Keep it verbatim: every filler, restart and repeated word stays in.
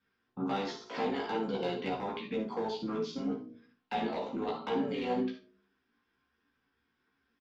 weist keine andere der heutigen Kursmünzen ein auch nur annähernd